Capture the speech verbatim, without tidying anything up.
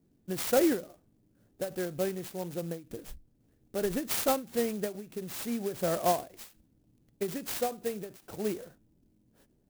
Nesira, that they're Bnei Shalom Zametiv. But is it something that we can see with our eyes? Is it something that's clear?